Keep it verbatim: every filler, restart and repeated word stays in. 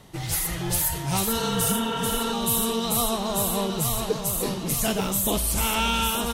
همه زدم با سر